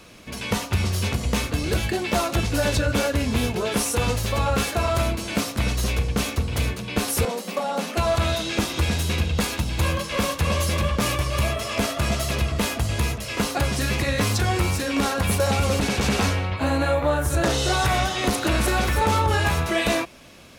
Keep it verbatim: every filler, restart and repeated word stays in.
Looking for the pleasure that he knew was so far gone, so far gone. I took a turn to myself, and I was surprised, 'cause I saw every